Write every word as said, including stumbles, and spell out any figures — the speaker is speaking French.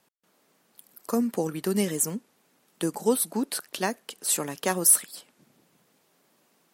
Comme pour lui donner raison, de grosses gouttes claquent sur la carrosserie.